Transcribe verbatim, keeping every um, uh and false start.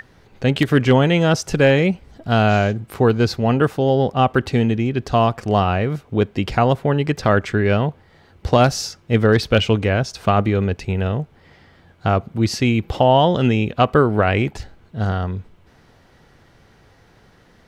Thank you for joining us today uh, for this wonderful opportunity to talk live with the California Guitar Trio, plus a very special guest, Fabio Matino. Uh, we see Paul in the upper right. Um,